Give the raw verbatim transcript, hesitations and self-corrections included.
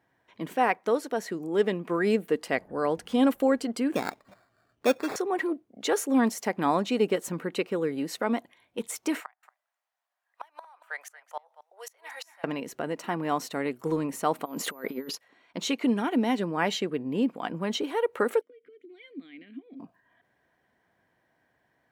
In fact, those of us who live and breathe the tech world can't afford to do that. But for someone who just learns technology to get some particular use from it, it's different. My mom, for example, was in her seventies by the time we all started gluing cell phones to our ears, and she could not imagine why she would need one when she had a perfectly good landline at home.